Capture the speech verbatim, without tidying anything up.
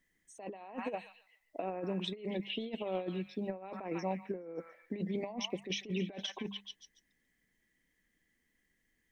salade. Euh, donc je vais me cuire euh, du quinoa par exemple euh, le dimanche parce que je fais du batch cook.